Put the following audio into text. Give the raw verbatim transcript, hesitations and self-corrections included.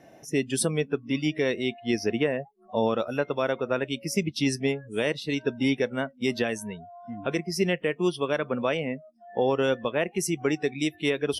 से जिस्म में तब्दीली का एक ये जरिया है और अल्लाह तबारक व तआला की किसी भी चीज में गैर शरई तब्दीली करना ये जायज नहीं। अगर किसी ने टैटूज वगैरह बनवाए हैं और बगैर किसी बड़ी तकलीफ के अगर उसको